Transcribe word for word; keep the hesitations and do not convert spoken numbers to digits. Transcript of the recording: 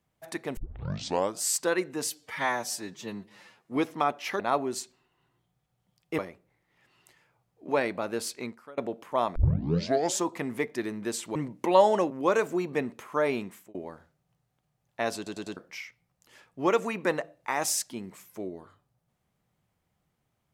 to confirm. I studied this passage and with my church, and I was way, way by this incredible promise. We're also convicted in this way. Blown away. What have we been praying for as a church? What have we been asking for?